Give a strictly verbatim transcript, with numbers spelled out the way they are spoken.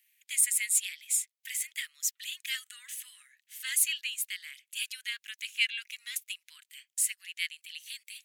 Esenciales. Presentamos Blink Outdoor cuatro. Fácil de instalar. Te ayuda a proteger lo que más te importa. Seguridad inteligente,